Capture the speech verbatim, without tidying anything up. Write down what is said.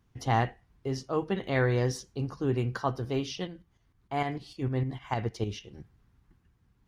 Habitat is open areas including cultivation and human habitation.